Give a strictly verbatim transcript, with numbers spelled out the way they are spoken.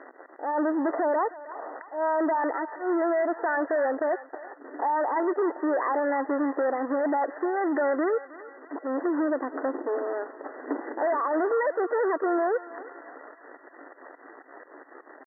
Um, this is Dakota, and um, actually we wrote a song for Olympus. And as you can see, I don't know if you can see it on here, but she is golden. You can hear the back close to me. Oh yeah, and this is my sister helping me.